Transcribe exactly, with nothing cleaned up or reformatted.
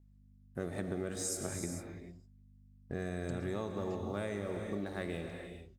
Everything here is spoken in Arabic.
أنا بحب أمارس السباحة جدا. آه، رياضة وهواية وكل حاجة يعني.